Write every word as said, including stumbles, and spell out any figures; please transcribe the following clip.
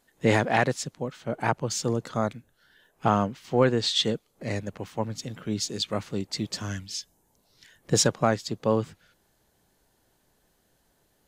They have added support for Apple Silicon um, for this chip, and the performance increase is roughly two times. This applies to both